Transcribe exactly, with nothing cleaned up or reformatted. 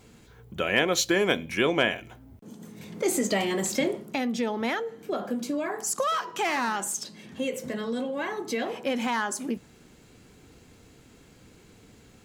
Diana Stinn and Jill Mann. This is Diana Stinn. And Jill Mann. Welcome to our Squawkcast. Hey, it's been a little while, Jill. It has. We've